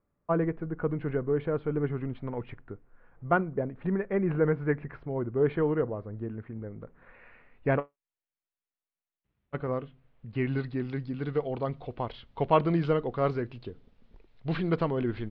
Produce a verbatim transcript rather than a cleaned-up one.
hale getirdi kadın çocuğa böyle şeyler söyledi ve çocuğun içinden o çıktı. Ben yani filmin en izlemesi zevkli kısmı oydu. Böyle şey olur ya bazen gerilim filmlerinde. Yani ne kadar gerilir gerilir gerilir ve oradan kopar. Kopardığını izlemek o kadar zevkli ki. Bu film de tam öyle bir film.